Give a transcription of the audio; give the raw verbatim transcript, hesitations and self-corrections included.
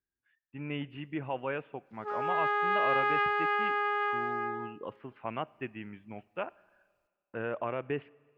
dinleyiciyi bir havaya sokmak. Ama aslında arabeskteki şu asıl sanat dediğimiz nokta e, arabesk